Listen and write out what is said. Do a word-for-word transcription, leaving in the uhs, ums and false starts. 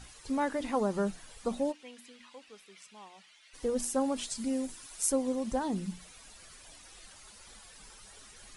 To Margaret, however, the whole thing seemed hopelessly small. There was so much to do, so little done.